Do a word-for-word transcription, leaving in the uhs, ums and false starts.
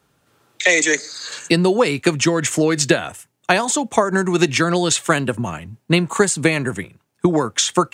Hey, A J. In the wake of George Floyd's death, I also partnered with a journalist friend of mine named Chris Vanderveen, who works for